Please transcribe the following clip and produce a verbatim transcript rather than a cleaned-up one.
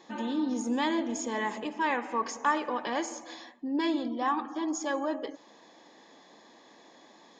Yezmer ad iserreḥ i Firefox iOS ma yella tansa web